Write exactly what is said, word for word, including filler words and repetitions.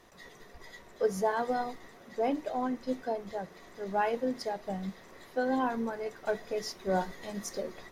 Ozawa went on to conduct the rival Japan Philharmonic Orchestra instead.